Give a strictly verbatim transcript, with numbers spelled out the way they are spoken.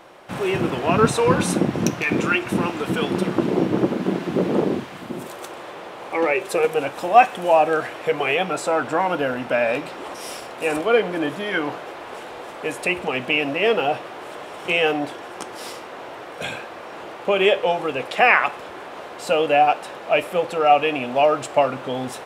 into the water source and drink from the filter. Alright, so I'm going to collect water in my M S R dromedary bag, and what I'm going to do is take my bandana and put it over the cap so that I filter out any large particles